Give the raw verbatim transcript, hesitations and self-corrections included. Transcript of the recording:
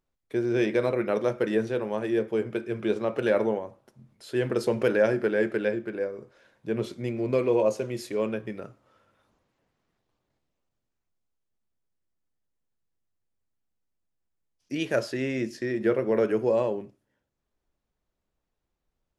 que se dedican a arruinar la experiencia nomás y después empe- empiezan a pelear nomás. Siempre son peleas y peleas y peleas y peleas. Ya no, sé- ninguno de los dos hace misiones ni nada. Hija, sí, sí, yo recuerdo, yo jugaba aún.